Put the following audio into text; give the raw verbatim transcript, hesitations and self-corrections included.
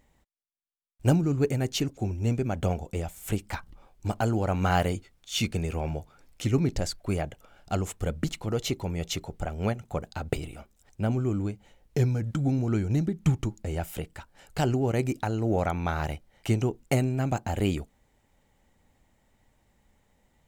Nam Lolwe en achiel kuom nembe madongo e Afrika ma aluora mare chiegni romo kilomita squared aluf prabich kod ochiko mia ochiko prang'wen kod abiriyo. Nam Lolwe e maduong' moloyo nembe duto e Afrika kaluwore gi aluora mare kendo en namba ariyo